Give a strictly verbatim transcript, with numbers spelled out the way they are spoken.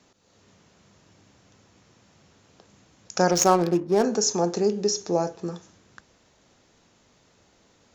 тарзан легенда смотреть бесплатно